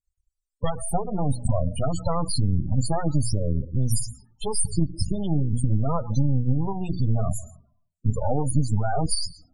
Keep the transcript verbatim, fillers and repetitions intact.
But for the most part, Josh Doxson, I'm sorry to say, is just continuing to not do nearly enough with all of his routes